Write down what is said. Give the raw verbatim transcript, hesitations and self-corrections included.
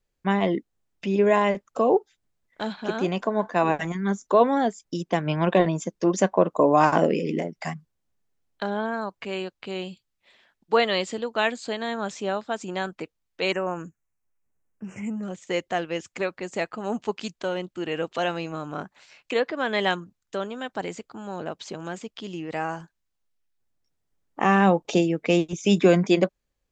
Ma, el Pirate Cove, que Ajá. tiene como cabañas más cómodas y también organiza tours a Corcovado y a Isla del Caño. Ah, ok, ok. Bueno, ese lugar suena demasiado fascinante, pero no sé, tal vez creo que sea como un poquito aventurero para mi mamá. Creo que Manuel Antonio me parece como la opción más equilibrada. Ah, ok, ok, sí, yo entiendo